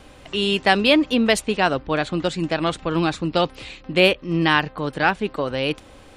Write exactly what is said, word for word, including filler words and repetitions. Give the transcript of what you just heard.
y también investigado por asuntos internos por un asunto de narcotráfico. De hecho,